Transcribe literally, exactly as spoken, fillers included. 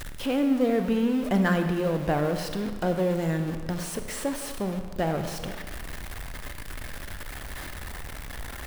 Can there be an ideal barrister other than a successful barrister?